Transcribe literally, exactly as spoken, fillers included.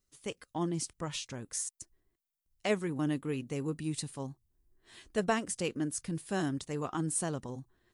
thick, honest brushstrokes. Everyone agreed they were beautiful. The bank statements confirmed they were unsellable,